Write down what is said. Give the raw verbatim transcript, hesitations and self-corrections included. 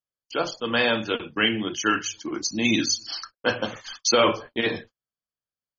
just the man to bring the church to its knees. So it,